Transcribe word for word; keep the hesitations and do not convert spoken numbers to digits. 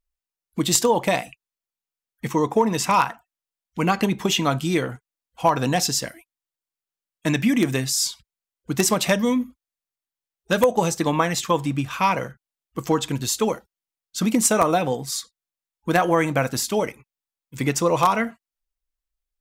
which is still okay. If we're recording this hot, we're not going to be pushing our gear harder than necessary. And the beauty of this, with this much headroom, that vocal has to go minus twelve decibels hotter before it's going to distort. So we can set our levels without worrying about it distorting. If it gets a little hotter,